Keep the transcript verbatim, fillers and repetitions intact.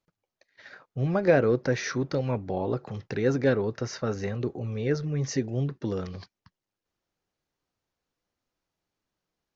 Uma garota chuta uma bola com três garotas fazendo o mesmo em segundo plano.